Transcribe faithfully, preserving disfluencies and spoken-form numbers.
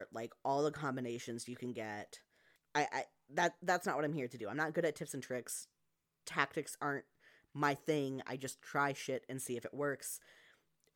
like all the combinations you can get. I, I that that's not what I'm here to do. I'm not good at tips and tricks. Tactics aren't my thing. I just try shit and see if it works.